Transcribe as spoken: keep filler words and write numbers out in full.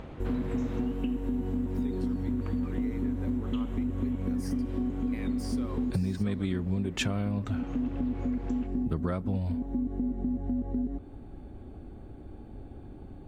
Things are being recreated that were not being witnessed. And so... And these may be your wounded child, the rebel,